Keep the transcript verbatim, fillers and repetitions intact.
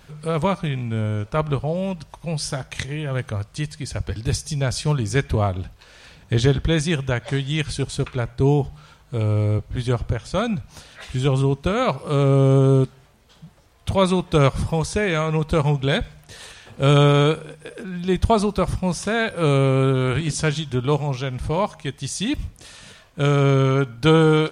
avoir une euh, table ronde consacrée avec un titre qui s'appelle « Destination les étoiles ». Et j'ai le plaisir d'accueillir sur ce plateau euh, plusieurs personnes, plusieurs auteurs, euh, trois auteurs français et un auteur anglais. Euh, les trois auteurs français, euh, il s'agit de Laurent Genefort qui est ici, euh, de